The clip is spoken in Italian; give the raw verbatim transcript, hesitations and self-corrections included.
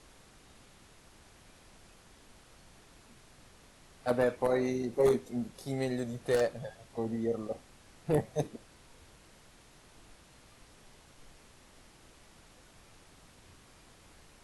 Vabbè, poi, poi chi meglio di te eh, può dirlo.